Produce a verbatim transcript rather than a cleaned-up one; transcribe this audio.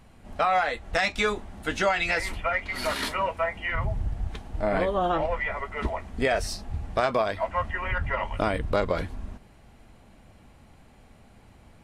All right. Thank you for joining us. James, thank you. Doctor Bill, thank you. All right. All of you have a good one. Yes. Bye-bye. I'll talk to you later, gentlemen. All right. Bye-bye.